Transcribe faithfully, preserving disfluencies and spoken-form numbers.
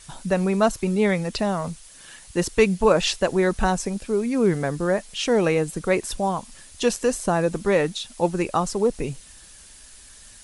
Then we must be nearing the town. This big bush that we are passing through, you remember it, surely, as the great swamp, just this side of the bridge, over the Ossawippi."